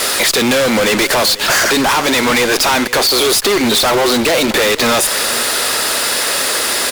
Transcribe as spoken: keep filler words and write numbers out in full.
next to no money because I didn't have any money at the time because as a student I wasn't getting paid, and I